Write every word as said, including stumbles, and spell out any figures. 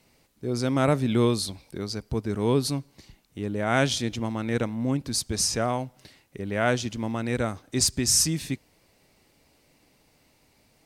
Deus é maravilhoso, Deus é poderoso, e Ele age de uma maneira muito especial, Ele age de uma maneira específica.